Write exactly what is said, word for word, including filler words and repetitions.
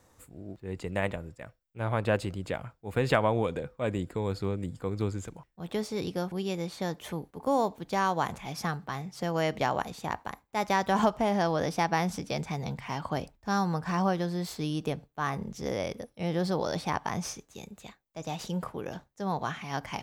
服务，所以简单来讲是这样。那换佳琪你讲，我分享完我的，换你跟我说你工作是什么？我就是一个服务业的社畜，不过我比较晚才上班，所以我也比较晚下班，大家都要配合我的下班时间才能开会。通常我们开会就是十一点半之类的，因为就是我的下班时间这样。大家辛苦了，这么晚还要开